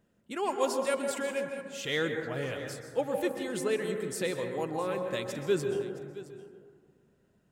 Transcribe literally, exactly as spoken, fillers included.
You know what wasn't demonstrated? Shared plans. Over fifty years later, you can save on one line thanks to Visible.